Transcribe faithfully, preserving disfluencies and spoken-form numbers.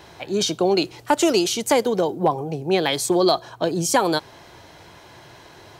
一十公里，它距离是再度的往里面来缩了。而一项呢。